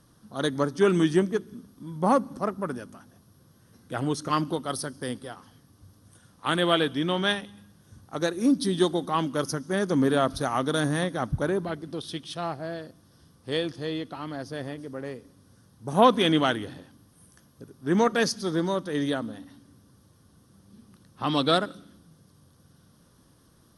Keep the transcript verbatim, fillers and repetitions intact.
और एक virtual museum के बहुत फर्क पड़ जाता है कि हम उस काम को कर सकते हैं क्या। आने वाले दिनों में अगर इन चीज़ों को काम कर सकते हैं तो मेरे आपसे आग्रह है कि आप करें। बाकी तो शिक्षा है, हेल्थ है, ये काम ऐसे हैं कि बड़े बहुत ही अनिवार्य है। रिमोटेस्ट रिमोट एरिया में हम अगर